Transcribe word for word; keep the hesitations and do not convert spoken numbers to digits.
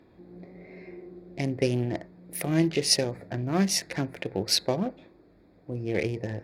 And then find yourself a nice comfortable spot where you're either